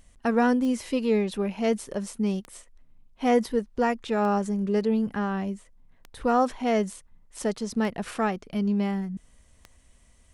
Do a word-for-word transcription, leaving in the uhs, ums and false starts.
Around these figures were heads of snakes, heads with black jaws and glittering eyes, twelve heads such as might affright any man.